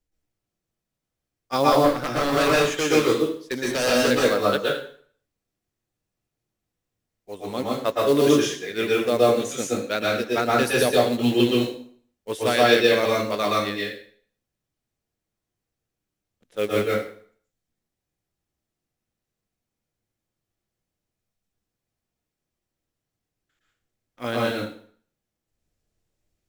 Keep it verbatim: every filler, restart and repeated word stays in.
Ama, ama şöyle olur. Senin sayende yakalanacak. O zaman tatlı olur işte. Gelir buradan anlatırsın. Ben, ben, ben, ben test yaptım, buldum. O sayede yakalan falan diye. Tabii. Tabii. Aynen. Aynen.